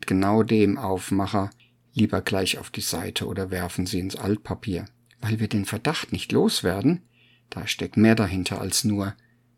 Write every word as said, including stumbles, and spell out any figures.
genau dem Aufmacher lieber gleich auf die Seite oder werfen sie ins Altpapier. Weil wir den Verdacht nicht loswerden, da steckt mehr dahinter als nur